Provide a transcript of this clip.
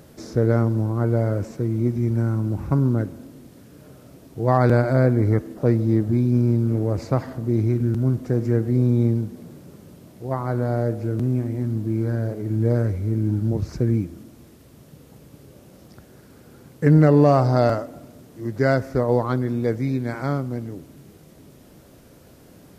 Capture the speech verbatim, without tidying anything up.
السلام على سيدنا محمد وعلى آله الطيبين وصحبه المنتجبين وعلى جميع أنبياء الله المرسلين. إن الله يدافع عن الذين آمنوا